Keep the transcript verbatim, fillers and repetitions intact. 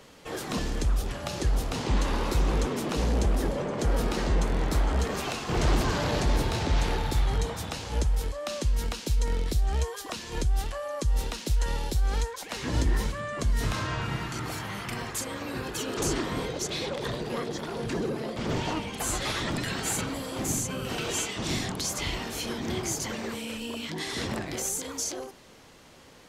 Just to have you next to me. Ever since